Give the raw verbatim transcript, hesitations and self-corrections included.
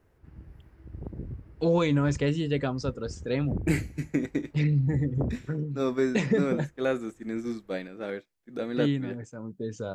Uy, no, es que ahí sí llegamos a otro extremo. No, pues, no, es que las dos tienen sus vainas. A ver, dame la Sí, no, tuya. está muy pesado.